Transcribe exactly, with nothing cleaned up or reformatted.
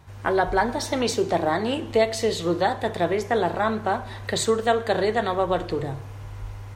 En la planta semisoterrani té accés rodat a través de la rampa que surt del carrer de Nova Obertura.